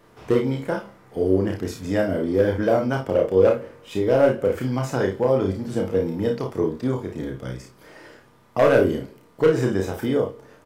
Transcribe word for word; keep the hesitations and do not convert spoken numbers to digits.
técnica o una especificidad en habilidades blandas para poder llegar al perfil más adecuado de los distintos emprendimientos productivos que tiene el país. Ahora bien, ¿cuál es el desafío?